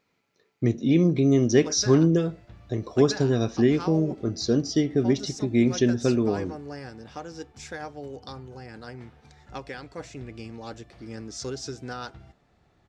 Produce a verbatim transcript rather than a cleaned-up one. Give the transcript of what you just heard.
Mit ihm gingen sechs Hunde, ein Großteil der Verpflegung und sonstige wichtige Gegenstände verloren. Okay, I'm questioning the game logic again, so this is not